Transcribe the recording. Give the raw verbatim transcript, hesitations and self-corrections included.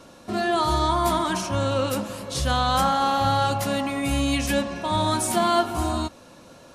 Blanche, chaque nuit je pense à vous.